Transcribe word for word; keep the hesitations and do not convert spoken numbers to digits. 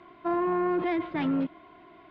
All the things